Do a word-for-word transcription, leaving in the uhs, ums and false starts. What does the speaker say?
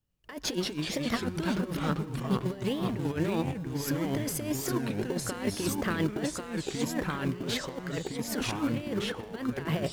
सूत्र से सुख उकार के स्थान पर स्थान होकर बनता है।